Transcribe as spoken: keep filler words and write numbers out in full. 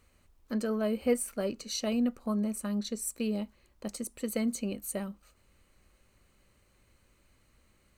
and allow His light to shine upon this anxious sphere that is presenting itself.